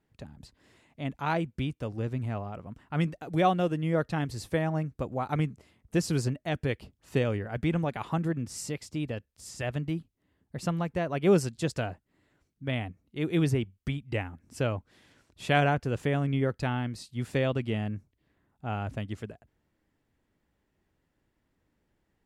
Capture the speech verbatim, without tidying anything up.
times. And I beat the living hell out of them. I mean, we all know the New York Times is failing, but why, I mean, this was an epic failure. I beat them like one hundred sixty to seventy or something like that. Like, it was a, just a, man, it, it was a beat down. So, shout out to the failing New York Times. You failed again. Uh, thank you for that.